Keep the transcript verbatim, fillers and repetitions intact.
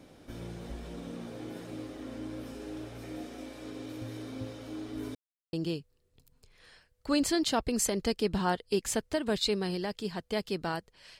Queensland shopping centre के बाहर एक सत्तर वर्षीय महिला की हत्या के बाद